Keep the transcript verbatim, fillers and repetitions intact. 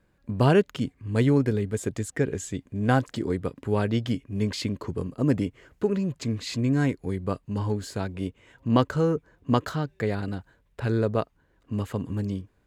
ꯚꯥꯔꯠꯀꯤ ꯃꯌꯣꯜꯗ ꯂꯩꯕ ꯁꯠꯇꯤꯁꯒꯔ ꯑꯁꯤ ꯅꯥꯠꯀꯤ ꯑꯣꯏꯕ ꯄꯨꯋꯥꯔꯤꯒꯤ ꯅꯤꯡꯁꯤꯡ ꯈꯨꯚꯝ ꯑꯃꯗꯤ ꯄꯨꯛꯅꯤꯡ ꯆꯤꯡꯁꯤꯟꯅꯤꯡꯉꯥꯏ ꯑꯣꯏꯕ ꯃꯍꯧꯁꯥꯒꯤ ꯃꯈꯜ ꯃꯈꯥ ꯀꯌꯥꯅ ꯊꯜꯂꯕ ꯃꯐꯝ ꯑꯃꯅꯤ꯫